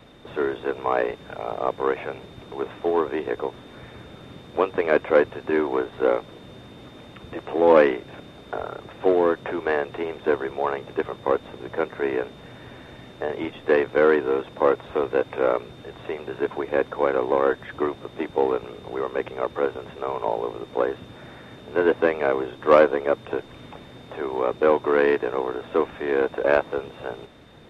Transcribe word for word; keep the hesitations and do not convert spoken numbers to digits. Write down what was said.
in my uh, operation with four vehicles. One thing I tried to do was uh, deploy uh, four two-man teams every morning to different parts of the country, and and each day vary those parts so that um, it seemed as if we had quite a large group of people and we were making our presence known all over the place. Another thing, I was driving up to to uh, Belgrade and over to Sofia, to Athens, and